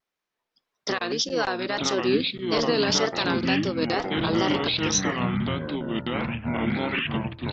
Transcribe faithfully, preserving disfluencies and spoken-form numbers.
Tradizio aberats hori ez dela zertan aldatu behar aldarrikatu zuen.